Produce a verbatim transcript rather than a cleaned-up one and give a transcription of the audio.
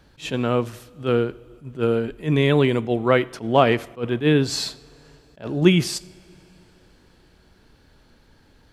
of the, the inalienable right to life, but it is at least